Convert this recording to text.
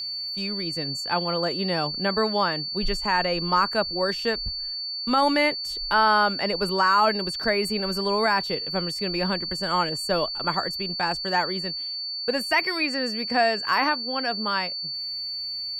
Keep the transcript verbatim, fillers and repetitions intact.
Few reasons I want to let you know. Number one, we just had a mock-up worship moment, um, and it was loud and it was crazy and it was a little ratchet, if I'm just going to be one hundred percent honest. So my heart's beating fast for that reason. But the second reason is because I have one of my